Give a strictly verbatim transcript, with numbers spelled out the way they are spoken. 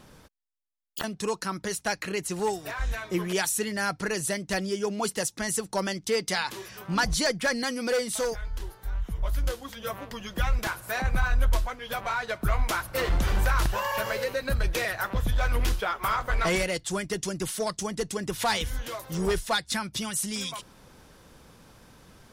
Entro Campesta Creativo, we are sitting a presenter near your most expensive commentator, Magia Jana Numerenso. Uganda, Sana, no papa, you buy a plumber. Eh, twenty twenty-four twenty twenty-five UEFA Champions League.